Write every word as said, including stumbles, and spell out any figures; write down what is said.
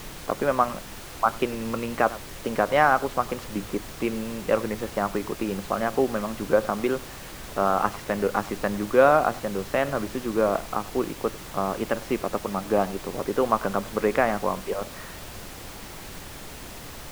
Tapi memang makin meningkat tingkatnya aku semakin sedikit tim organisasi yang aku ikutin. Soalnya aku memang juga sambil uh, asisten do- asisten juga, asisten dosen. Habis itu juga aku ikut uh, internship ataupun magang gitu. Waktu itu magang kampus Merdeka yang aku ambil.